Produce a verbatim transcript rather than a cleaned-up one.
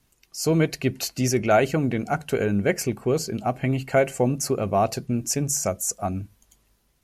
Somit gibt diese Gleichung den aktuellen Wechselkurs in Abhängigkeit vom zu erwarteten Zinssatz an.